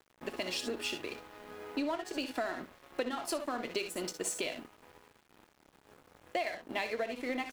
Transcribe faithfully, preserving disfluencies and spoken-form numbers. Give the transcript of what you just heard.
the finished loop should be. You want it to be firm, but not so firm it digs into the skin. There, now you're ready for your next